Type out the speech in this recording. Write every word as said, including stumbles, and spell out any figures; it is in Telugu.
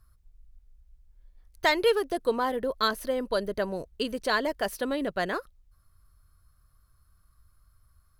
తండ్రివద్ద కుమారుడు ఆశ్రయం పొందటము ఇది చాలా కష్టమైన పనా?